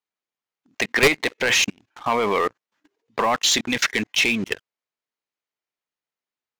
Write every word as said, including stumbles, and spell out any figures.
The Great Depression, however, brought significant changes.